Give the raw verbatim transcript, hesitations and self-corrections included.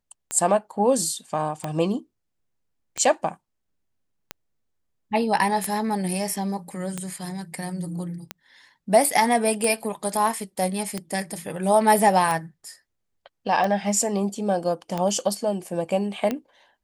سمك رز، فا- فاهماني؟ بيشبع. ايوه انا فاهمه ان هي سمك ورز وفاهمه الكلام ده كله، بس انا باجي اكل قطعه في التانية في التالتة في اللي هو ماذا بعد. لا انا حاسه ان انتي ما جاوبتهاش اصلا في مكان حلو.